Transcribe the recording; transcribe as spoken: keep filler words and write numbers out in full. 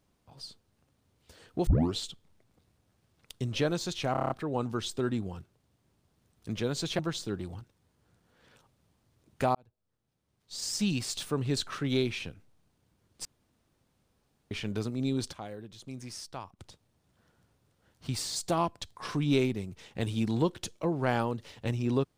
Well, first, in Genesis chapter one, verse thirty-one, in Genesis chapter verse thirty-one, God ceased from his creation. Creation doesn't mean he was tired, it just means he stopped. He stopped creating, and he looked around, and he looked